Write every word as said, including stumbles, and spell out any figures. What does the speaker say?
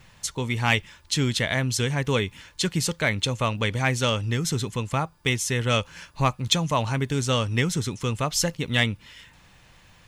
SARS-xê o vê hai trừ trẻ em dưới hai tuổi trước khi xuất cảnh trong vòng bảy mươi hai giờ nếu sử dụng phương pháp pê xê rờ hoặc trong vòng hai mươi tư giờ nếu sử dụng phương pháp xét nghiệm nhanh.